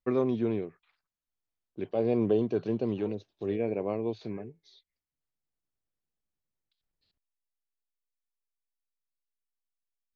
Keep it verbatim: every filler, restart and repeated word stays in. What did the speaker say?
Robert Downey junior le paguen veinte, treinta millones por ir a grabar dos semanas.